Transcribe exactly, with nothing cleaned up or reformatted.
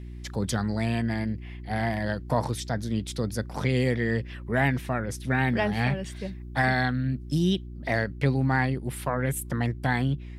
com o John Lennon, uh, corre os Estados Unidos todos a correr, uh, Run, Forrest, Run, Run, é? Forrest, yeah. um, e uh, pelo meio o Forrest também tem